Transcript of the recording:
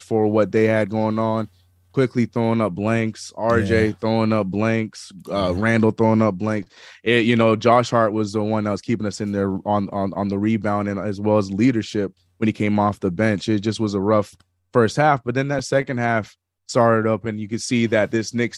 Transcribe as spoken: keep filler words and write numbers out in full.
for what they had going on. Quickly throwing up blanks, R J yeah. throwing up blanks, uh, Randall throwing up blanks. It, you know, Josh Hart was the one that was keeping us in there on, on, on the rebound and as well as leadership when he came off the bench. It just was a rough first half, but then that second half started up and you could see that this Knicks